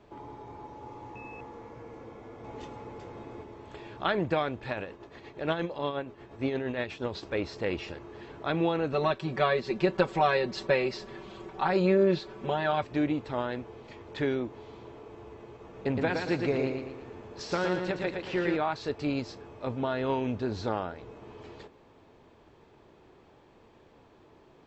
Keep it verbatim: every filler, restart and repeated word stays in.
I'm Don Pettit, and I'm on the International Space Station. I'm one of the lucky guys that get to fly in space. I use my off-duty time to investigate, investigate scientific, scientific curiosities of my own design.